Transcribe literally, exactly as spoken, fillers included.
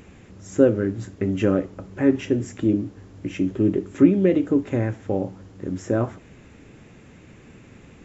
Servants enjoyed a pension scheme which included free medical care for themselves